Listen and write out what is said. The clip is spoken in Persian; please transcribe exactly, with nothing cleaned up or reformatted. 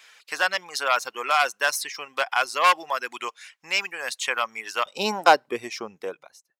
که زن میرزا اسدالله از دستشون به عذاب اومده بود و نمیدونست چرا میرزا اینقدر بهشون دل بسته.